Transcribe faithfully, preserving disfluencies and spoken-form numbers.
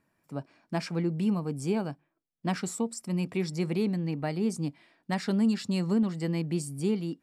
нашего любимого дела, наши собственные преждевременные болезни, наше нынешнее вынужденное безделье